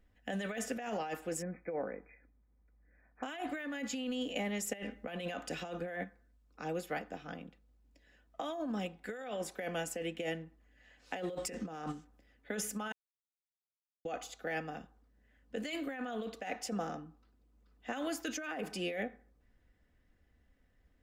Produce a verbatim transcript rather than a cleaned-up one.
and the rest of our life was in storage. "Hi, Grandma Jeannie," Anna said, running up to hug her. I was right behind. "Oh, my girls," Grandma said again. I looked at Mom. Her smile watched Grandma. But then Grandma looked back to Mom. "How was the drive, dear?"